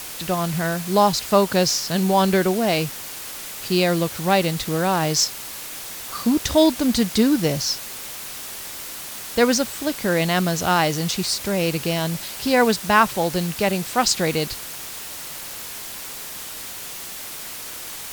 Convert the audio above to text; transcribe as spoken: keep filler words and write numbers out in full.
on her, lost focus, and wandered away. Pierre looked right into her eyes. Who told them to do this? There was a flicker in Emma's eyes, and she strayed again. Pierre was baffled and getting frustrated.